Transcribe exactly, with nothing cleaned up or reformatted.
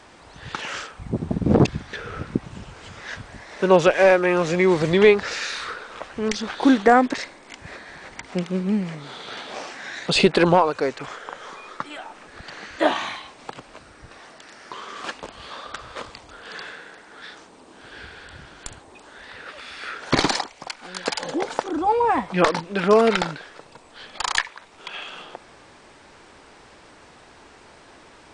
En onze, en onze nieuwe vernieuwing. En onze coole damper. Dat schiet er makkelijk uit toch? Ja. Godverdomme! Ja, de waren.